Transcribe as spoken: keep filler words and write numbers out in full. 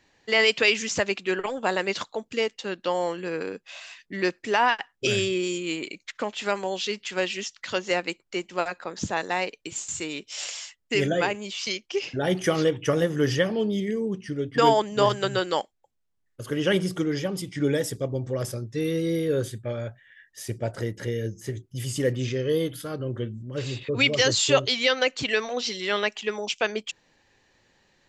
la nettoyer juste avec de l'eau, on va la mettre complète dans le, le plat Ouais. et quand tu vas manger, tu vas juste creuser avec tes doigts comme ça là et c'est c'est Et là, magnifique. là, tu enlèves, tu enlèves le germe au milieu ou tu le, tu le Non, non, non, non, non. Parce que les gens ils disent que le germe, si tu le laisses, c'est pas bon pour la santé, euh, c'est pas, c'est pas très, très, c'est difficile à digérer, tout ça. Donc, euh, moi, je me pose Oui, toujours la bien sûr, question. il y en a qui le mangent, il y en a qui le mangent pas, mais tu